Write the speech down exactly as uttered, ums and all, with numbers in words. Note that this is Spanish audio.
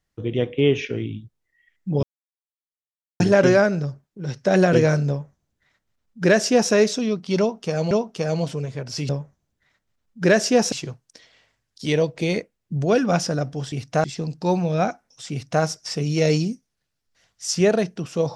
quería aquello y, Vos estás y siempre. largando, lo estás Sí, largando. Gracias a eso yo quiero que hagamos, que hagamos un ejercicio. Gracias a eso quiero que vuelvas a la posición cómoda, o si estás, seguí ahí, cierres tus ojos.